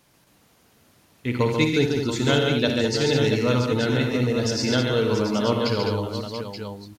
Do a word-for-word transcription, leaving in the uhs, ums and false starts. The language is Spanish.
El conflicto institucional y las tensiones derivaron finalmente en el asesinato del gobernador Jones.